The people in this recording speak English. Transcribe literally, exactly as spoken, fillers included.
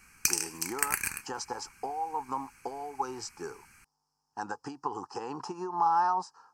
in Europe, just as all of them always do. And the people who came to you, Miles,